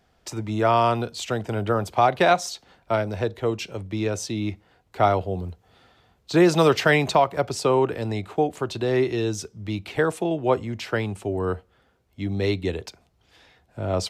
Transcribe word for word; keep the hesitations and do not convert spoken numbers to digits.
to the Beyond Strength and Endurance podcast. I am the head coach of B S E, Kyle Holman. Today is another training talk episode, and the quote for today is, "Be careful what you train for, you may get it." Uh, so